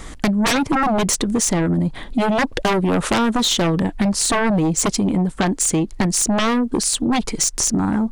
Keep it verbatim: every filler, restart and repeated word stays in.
and right in the midst of the ceremony you looked over your father's shoulder and saw me sitting in the front seat and smiled the sweetest smile.